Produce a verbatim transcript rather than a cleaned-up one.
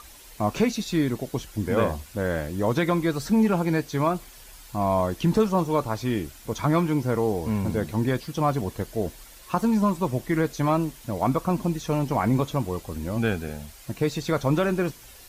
어, 케이씨씨를 꼽고 싶은데요. 네. 네, 어제 경기에서 승리를 하긴 했지만 어, 김태수 선수가 다시 또 장염 증세로 음. 현재 경기에 출전하지 못했고 하승진 선수도 복귀를 했지만 완벽한 컨디션은 좀 아닌 것처럼 보였거든요. 네네. 케이씨씨가 전자랜드를